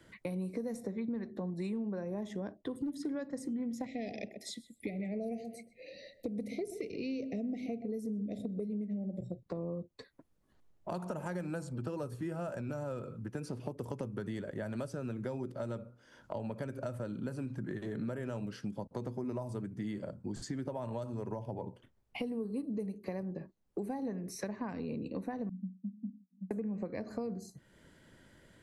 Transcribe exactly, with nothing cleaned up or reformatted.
يعني كده أستفيد من التنظيم وما أضيّعش وقت، وفي نفس الوقت أسيب لي مساحة أكتشف يعني على راحتي. طب بتحس إيه أهم حاجة لازم آخد بالي منها وأنا باخطّط؟ أكتر حاجة الناس بتغلط فيها إنها بتنسى تحط خطط بديلة، يعني مثلًا الجو اتقلب أو مكان اتقفل، لازم تبقي مرنة ومش مخططة كل لحظة بالدقيقة، وتسيبي طبعًا وقت للراحة برضه. حلو جدًا الكلام ده، وفعلًا الصراحة يعني وفعلًا المفاجآت خالص.